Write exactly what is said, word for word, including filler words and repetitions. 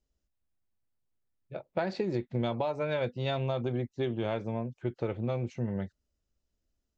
Ya ben şey diyecektim ya, bazen evet iyi anlar da biriktirebiliyor, her zaman kötü tarafından düşünmemek.